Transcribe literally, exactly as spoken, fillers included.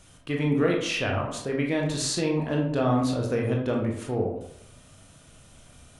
Giving great shouts, they began to sing and dance as they had done before.